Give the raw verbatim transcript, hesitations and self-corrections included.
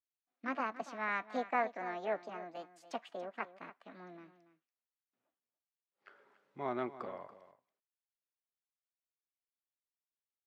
まだ私はテイクアウトの容器なのでちっちゃくてよかったって思うな。まあなんか